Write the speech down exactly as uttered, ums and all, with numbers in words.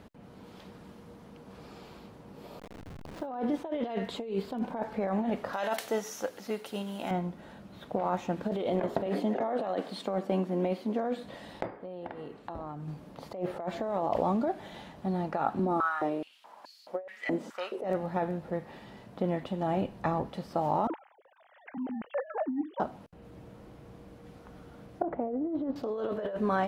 So I decided I'd show you some prep here. I'm going to cut up this zucchini and squash and put it in this mason jars. I like to store things in mason jars. They um, stay fresher a lot longer. And I got my ribs and steak that we're having for dinner tonight out to thaw. Okay, this is just a little bit of my